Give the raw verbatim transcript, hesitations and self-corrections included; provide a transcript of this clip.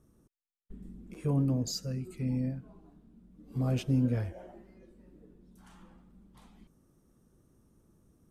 Eu não sei quem é mais ninguém.